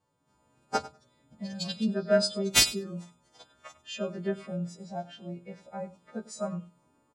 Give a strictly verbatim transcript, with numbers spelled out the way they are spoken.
And I think the best way to show the difference is actually if I put some